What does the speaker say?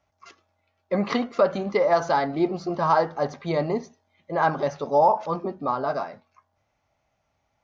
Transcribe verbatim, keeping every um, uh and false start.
Im Krieg verdiente er seinen Lebensunterhalt als Pianist in einem Restaurant und mit Malerei.